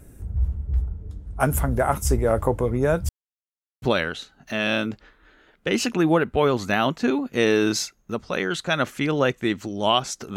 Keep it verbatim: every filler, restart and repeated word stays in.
Anfang der achtziger kooperiert. Players. And basically what it boils down to is the players kind of feel like they've lost